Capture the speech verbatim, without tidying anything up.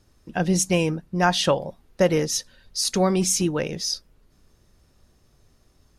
of his name Nahshol, that is, stormy sea waves.